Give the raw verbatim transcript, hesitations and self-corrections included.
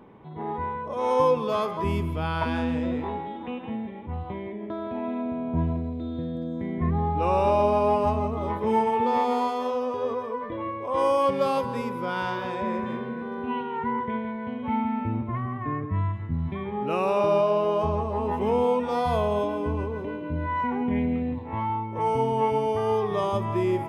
Oh, love divine, love, oh love, oh love divine, love, oh love, oh love divine.